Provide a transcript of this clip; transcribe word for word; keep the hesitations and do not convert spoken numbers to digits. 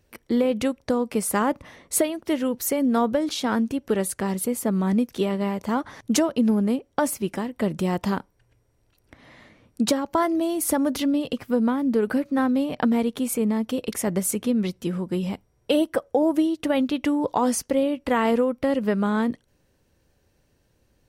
ले डुक तो के साथ संयुक्त रूप से नोबेल शांति पुरस्कार से सम्मानित किया गया था, जो इन्होंने अस्वीकार कर दिया था। जापान में समुद्र में एक विमान दुर्घटना में अमेरिकी सेना के एक सदस्य की मृत्यु हो गई है। एक ओ वी बाईस ऑस्प्रे ट्रायरोटर विमान